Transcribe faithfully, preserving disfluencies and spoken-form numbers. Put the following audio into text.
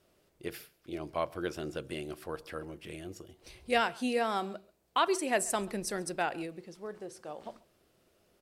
if, you know, Bob Ferguson ends up being a fourth term of Jay Inslee. Yeah, he um, obviously has some concerns about you, because where did this go?